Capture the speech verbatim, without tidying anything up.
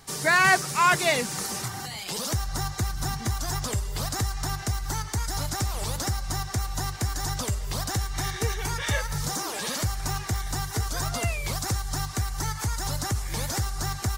Grab August.